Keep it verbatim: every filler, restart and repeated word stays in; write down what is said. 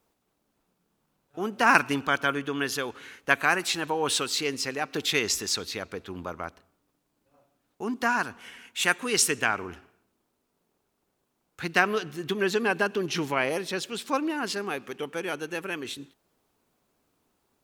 Un dar din partea lui Dumnezeu. Dacă are cineva o soție înțeleaptă, ce este soția pentru un bărbat? Un dar. Și a cui este darul? Păi Dumnezeu mi-a dat un juvaier și a spus, formează mai pentru o perioadă de vreme. Și